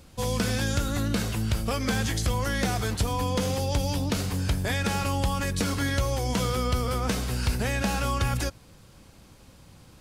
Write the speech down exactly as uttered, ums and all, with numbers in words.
A magic story I've been told, and I don't want it to be over, and I don't have to